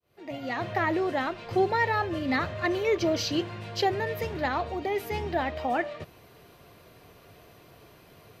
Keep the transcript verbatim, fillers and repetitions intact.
दैया, कालूराम, खोमाराम मीना, अनिल जोशी, चंदन सिंह राव, उदय सिंह राठौड़,